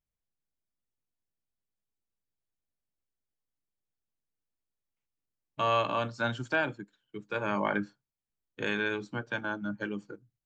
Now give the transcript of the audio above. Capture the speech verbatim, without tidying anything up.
اه اه، انا أنا شفتها على فكره، شفتها وعارفها. يعني لو سمعت انا انها حلوه فعلا.